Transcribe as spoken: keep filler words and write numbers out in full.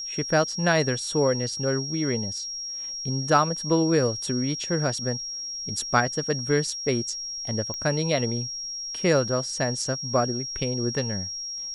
She felt neither soreness nor weariness. Indomitable will to reach her husband, in spite of adverse fate and of a cunning enemy, killed all sense of bodily pain within her.